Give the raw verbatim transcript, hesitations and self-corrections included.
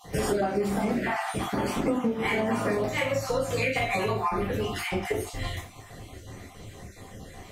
So I was so scared that I don't want to be like this.